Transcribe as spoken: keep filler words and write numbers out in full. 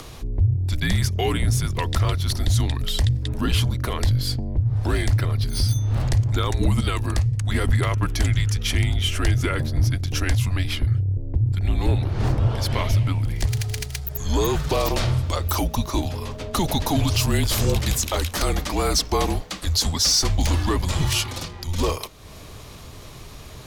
Today's audiences are conscious consumers, racially conscious, brand conscious. Now more than ever, we have the opportunity to change transactions into transformation. The new normal is possibility. Love Bottle by Coca-Cola. Coca-Cola transformed its iconic glass bottle into a symbol of revolution through love.